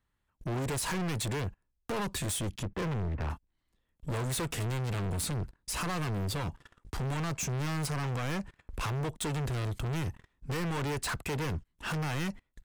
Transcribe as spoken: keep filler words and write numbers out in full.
오히려 삶의 질을 떨어뜨릴 수 있기 때문입니다. 여기서 개념이란 것은 살아가면서 부모나 중요한 사람과의 반복적인 대화를 통해 내 머리에 잡게 된 하나의